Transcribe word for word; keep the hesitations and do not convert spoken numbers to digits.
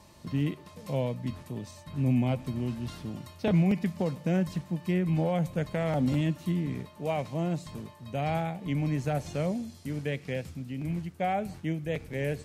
de óbitos no Mato Grosso do Sul. Isso é muito importante porque mostra claramente o avanço da imunização e o decréscimo de número de casos e o decréscimo